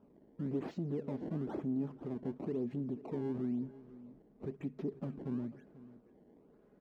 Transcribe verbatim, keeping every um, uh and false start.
Il décide enfin de s'unir pour attaquer la ville de Corellon, réputée imprenable.